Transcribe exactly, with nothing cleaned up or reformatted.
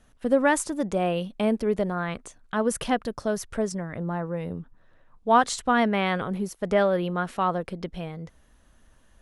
For the rest of the day and through the night, I was kept a close prisoner in my room, watched by a man on whose fidelity my father could depend.